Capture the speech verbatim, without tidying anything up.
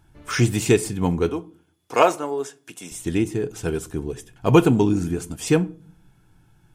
В шестьдесят седьмом году праздновалось пятидесятилетие советской власти. Об этом было известно всем,